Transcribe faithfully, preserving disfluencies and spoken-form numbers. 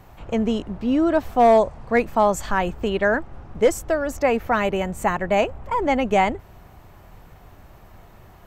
in the beautiful Great Falls High Theater this Thursday, Friday, and Saturday, and then again